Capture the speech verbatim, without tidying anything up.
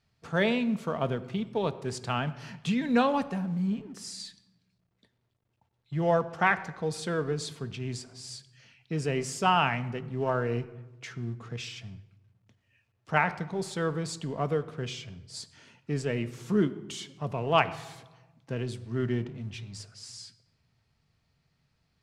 praying for other people at this time. Do you know what that means? Your practical service for Jesus is a sign that you are a true Christian. Practical service to other Christians is a fruit of a life that is rooted in Jesus.